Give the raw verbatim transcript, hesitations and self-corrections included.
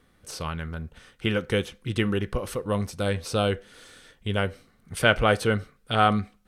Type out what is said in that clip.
sign him, and he looked good. He didn't really put a foot wrong today. So, you know, fair play to him. Um,